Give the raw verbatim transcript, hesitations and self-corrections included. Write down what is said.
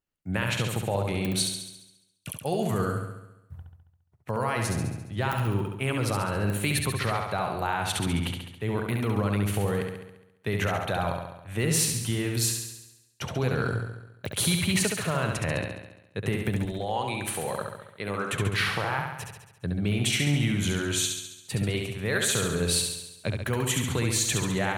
national football games over Verizon, Yahoo, Amazon, and then Facebook dropped out last week. They were in the running for it. They dropped out. This gives Twitter a key piece of content that they've been longing for in order to attract the mainstream users to make their service a go-to place to react